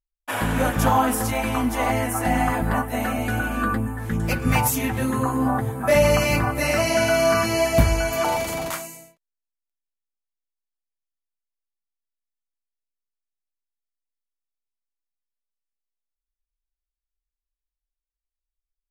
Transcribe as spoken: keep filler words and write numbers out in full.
Your choice changes everything. It makes you do big things.